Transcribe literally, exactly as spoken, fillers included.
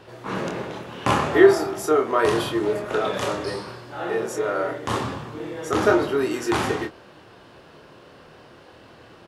Here's some of my issue with crowdfunding is uh, sometimes it's really easy to take it